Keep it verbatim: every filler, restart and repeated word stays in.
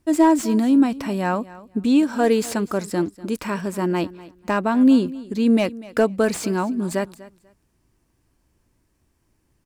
नैरोजा जिनै मायथाइयाव, बि हरीश शंकरजों दिथा होजानाय दाबांनि रीमेक गब्बर सिंआव नुजाथिदोंमोन।